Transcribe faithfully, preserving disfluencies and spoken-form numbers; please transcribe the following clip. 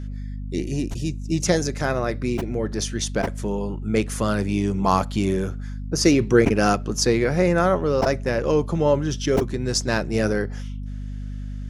he he he tends to kind of like be more disrespectful, make fun of you, mock you. Let's say you bring it up. Let's say you go, hey, no, I don't really like that. Oh, come on, I'm just joking, this, and that, and the other.